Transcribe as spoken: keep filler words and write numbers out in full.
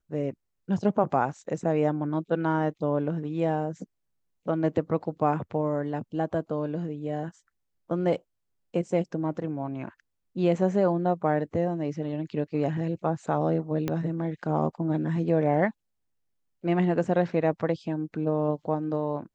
de nuestros papás, esa vida monótona de todos los días, donde te preocupas por la plata todos los días, donde ese es tu matrimonio. Y esa segunda parte donde dicen, yo no quiero que viajes al pasado y vuelvas de mercado con ganas de llorar, me imagino que se refiere a, por ejemplo, cuando